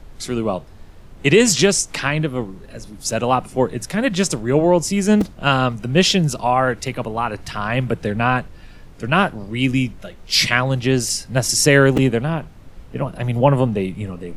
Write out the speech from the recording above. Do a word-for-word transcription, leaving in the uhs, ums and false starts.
Works really well. It is just kind of a, as we've said a lot before, it's kind of just a real world season. Um, the missions are take up a lot of time, but they're not they're not really like challenges necessarily. They're not. They don't. I mean, one of them they you know they